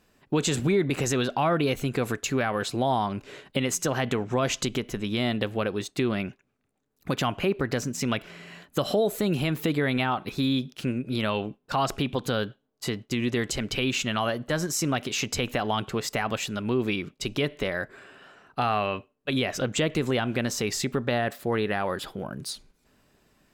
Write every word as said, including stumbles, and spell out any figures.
which is weird because it was already, I think, over two hours long, and it still had to rush to get to the end of what it was doing, which on paper doesn't seem like the whole thing, him figuring out he can, you know, cause people to, to do their temptation and all that. It doesn't seem like it should take that long to establish in the movie to get there. Uh, but yes, objectively, I'm going to say Superbad, forty-eight hours, horns.